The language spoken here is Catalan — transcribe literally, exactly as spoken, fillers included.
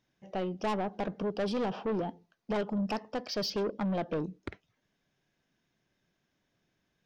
caracteritzava per protegir la fulla del contacte excessiu amb la pell.